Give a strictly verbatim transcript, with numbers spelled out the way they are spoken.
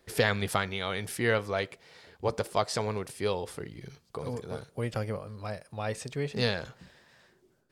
family finding out, in fear of like what the fuck someone would feel for you going oh, through that. What are you talking about? My my situation? Yeah.